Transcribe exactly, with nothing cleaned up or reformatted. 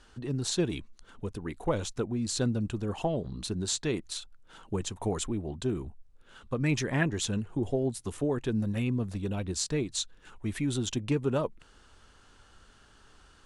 in the city with the request that we send them to their homes in the States, which of course we will do. But Major Anderson, who holds the fort in the name of the United States, refuses to give it up.